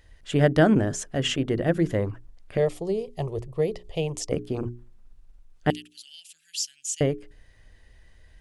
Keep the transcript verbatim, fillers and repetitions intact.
She had done this, as she did everything, carefully and with great painstaking, and it was all for her son's sake.